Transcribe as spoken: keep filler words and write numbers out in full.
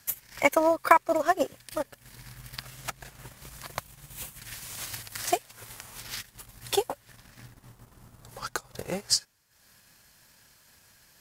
It's a little crop little Huggy. Look. See? Cute. Oh my God, it is.